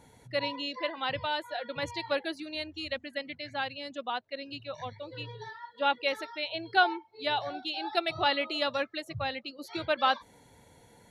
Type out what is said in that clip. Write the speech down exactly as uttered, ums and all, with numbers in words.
करेंगी। फिर हमारे पास डोमेस्टिक वर्कर्स यूनियन की रिप्रेजेंटेटिव्स आ रही हैं जो बात करेंगी कि औरतों की जो आप कह सकते हैं इनकम या उनकी इनकम इक्वालिटी या वर्क प्लेस इक्वालिटी, उसके ऊपर बात